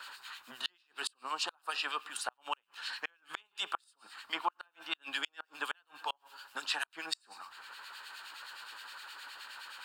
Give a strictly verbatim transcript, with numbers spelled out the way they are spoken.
dieci persone, non ce la facevo più, stavo morendo. venti persone, mi guardavo indietro, indovinate un po', non c'era più nessuno.